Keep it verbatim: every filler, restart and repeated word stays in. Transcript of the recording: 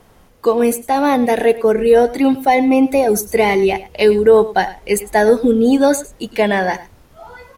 Con esta banda recorrió triunfalmente Australia, Europa, Estados Unidos y Canadá.